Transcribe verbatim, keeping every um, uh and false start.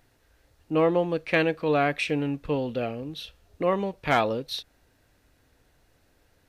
normal mechanical action and pull downs, normal pallets,